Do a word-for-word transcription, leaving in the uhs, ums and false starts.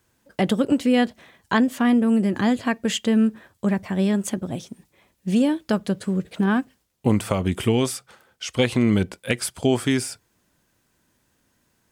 erdrückend wird, Anfeindungen den Alltag bestimmen oder Karrieren zerbrechen. Wir, Doktor Turit Knag und Fabi Kloß, sprechen mit Ex-Profis,